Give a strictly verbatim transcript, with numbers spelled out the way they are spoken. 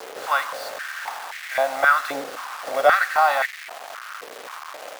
plates and mounting without a kayak